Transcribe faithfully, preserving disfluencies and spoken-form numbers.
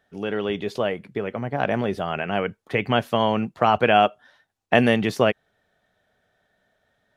literally just like be like, oh my God, Emily's on. And I would take my phone, prop it up, and then just like